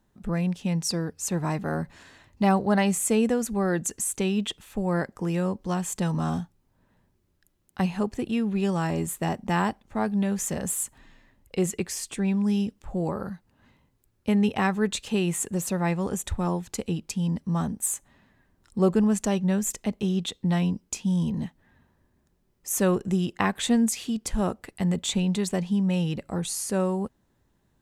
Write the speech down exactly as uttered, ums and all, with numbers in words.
brain cancer survivor. Now, when I say those words, stage four glioblastoma, I hope that you realize that that prognosis is extremely poor. In the average case, the survival is twelve to eighteen months. Logan was diagnosed at age nineteen. So the actions he took and the changes that he made are so